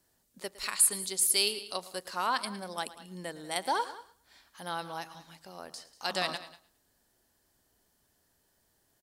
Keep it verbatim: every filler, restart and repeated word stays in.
the passenger seat of the car in the like in the leather, and I'm like, oh my God, I don't oh. know.